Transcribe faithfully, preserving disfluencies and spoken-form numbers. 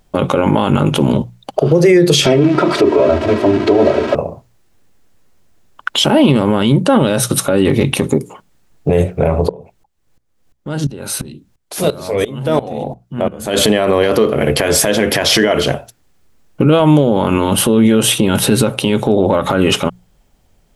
だからまあなんとも。ここで言うと社員獲得はなかなかどうなるかな。社員はまあインターンが安く使えるよ結局。ね、なるほど。マジで安い。そのインターンを、うん、あの最初にあの雇うためのキャッシュ、最初のキャッシュがあるじゃん。それはもうあの創業資金は政策金融公庫から借りるしかない。